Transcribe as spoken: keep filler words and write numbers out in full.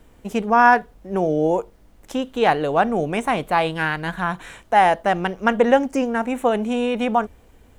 คิดว่าหนูขี้เกียจหรือว่าหนูไม่ใส่ใจงานนะคะแต่แต่มันมันเป็นเรื่องจริงนะพี่เฟิร์นที่ที่บอล